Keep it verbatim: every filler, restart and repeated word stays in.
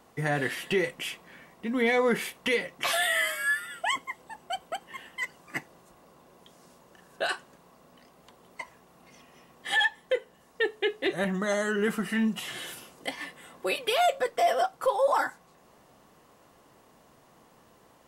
We had a stitch. Didn't we have a stitch? That's magnificent. We did, but they look cooler.